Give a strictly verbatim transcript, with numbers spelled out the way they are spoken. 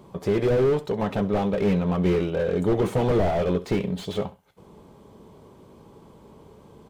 tidigare gjort, och man kan blanda in om man vill Google-formulär eller Teams och så.